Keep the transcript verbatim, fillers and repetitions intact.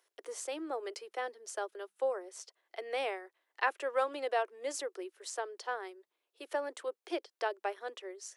At the same moment he found himself in a forest, and there, after roaming about miserably for some time, he fell into a pit dug by hunters.